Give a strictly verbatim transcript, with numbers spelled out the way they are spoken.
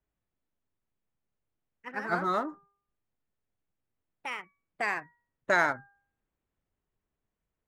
Aham. Aham. Tá. Tá. Tá.